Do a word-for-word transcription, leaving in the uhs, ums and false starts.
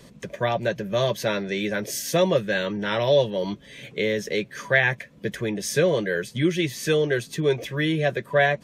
the problem that develops on these, on some of them, not all of them, is a crack between the cylinders. Usually cylinders two and three have the crack.